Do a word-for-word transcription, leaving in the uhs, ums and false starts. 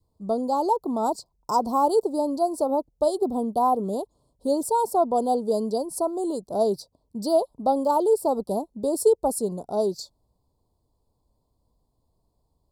बंगालक माछ आधारित व्यंजन सभक पैघ भंडार में हिल्सा सँ बनल व्यंजन सम्मिलित अछि, जे बंगाली सभकेँ बेसी पसिन्न अछि।